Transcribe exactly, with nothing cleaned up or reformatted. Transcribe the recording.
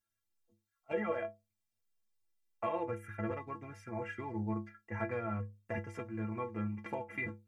ايوه يعني. اه بس خلي بالك برضه ميسي معهوش يورو برضه، دي حاجه تحتسب لرونالدو المتفوق فيها.